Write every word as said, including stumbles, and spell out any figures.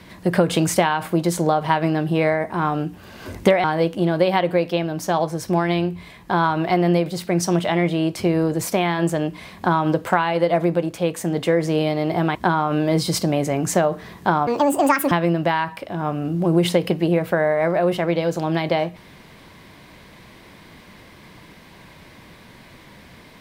the coaching staff. We just love having them here. Um, they're, uh, they, you know, they had a great game themselves this morning, um, and then they just bring so much energy to the stands, and um, the pride that everybody takes in the jersey and in M I um, is just amazing. So um, it, was, it was awesome having them back. Um, we wish they could be here for, I wish every day was Alumni Day.